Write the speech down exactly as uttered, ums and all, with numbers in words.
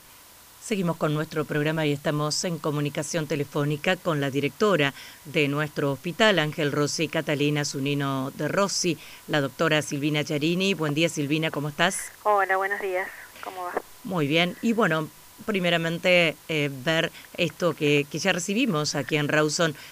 Seguimos con nuestro programa y estamos en comunicación telefónica con la directora de nuestro hospital, Ángel Rossi Catalina Zunino de Rossi, la doctora Silvina Chiarini. Buen día, Silvina, ¿cómo estás? Hola, buenos días. ¿Cómo va? Muy bien. Y bueno, primeramente eh, ver esto que, que ya recibimos aquí en Rawson